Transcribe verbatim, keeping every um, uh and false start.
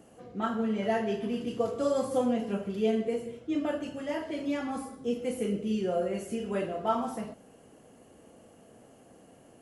más vulnerable y crítico, todos son nuestros clientes, y en particular teníamos este sentido de decir, bueno, vamos a